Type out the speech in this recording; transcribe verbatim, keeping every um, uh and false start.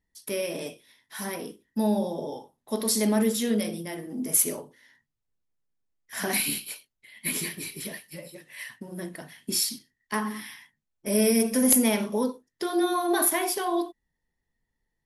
来て、はい。もう、今年で丸じゅうねんになるんですよ。はい。いやいやいやいやいや、もうなんか、一瞬、あ、えーっとですね、夫の、まあ最初、